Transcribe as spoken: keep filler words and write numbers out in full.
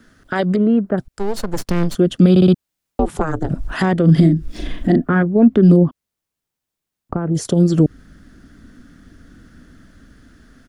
I believe that those are the stamps which my father had on him, and I want to know how Kari stones do.